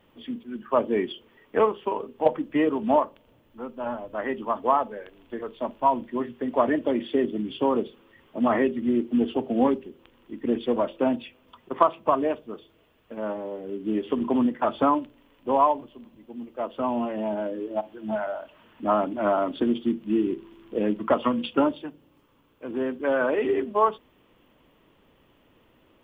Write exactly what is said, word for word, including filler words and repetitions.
no sentido de fazer isso. Eu sou palpiteiro maior da, da Rede Vanguarda, no interior de São Paulo, que hoje tem quarenta e seis emissoras, é uma rede que começou com oito e cresceu bastante. Eu faço palestras eh, de, sobre comunicação, dou aulas sobre comunicação eh, na, na, na, no serviço de, de eh, educação à distância. Quer dizer, eh, e vou